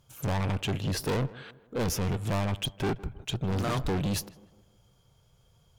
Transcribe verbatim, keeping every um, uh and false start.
Vala czy listę, e, sorry, vala czy typ, czy to nazywasz no. to list.